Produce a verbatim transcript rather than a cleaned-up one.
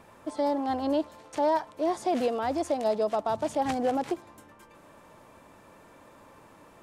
Saya dengan ini, saya ya saya diam aja, saya nggak jawab apa-apa, saya hanya dalam hati,